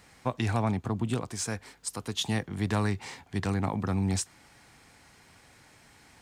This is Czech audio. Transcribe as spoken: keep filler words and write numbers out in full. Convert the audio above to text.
Jihlavany probudil a ty se statečně vydali, vydali na obranu města.